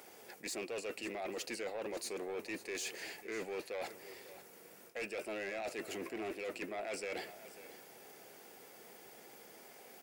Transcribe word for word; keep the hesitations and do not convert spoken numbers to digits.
Viszont az, aki már most tizenharmadszor volt itt, és ő volt a egyetlen olyan játékosunk pillanatnyilag, aki már ezer